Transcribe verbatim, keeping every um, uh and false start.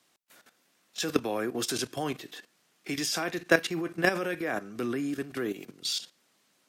So the boy was disappointed. He decided that he would never again believe in dreams.